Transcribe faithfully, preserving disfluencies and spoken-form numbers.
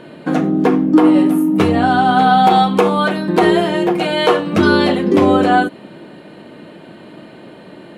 Este amor me quema el corazón.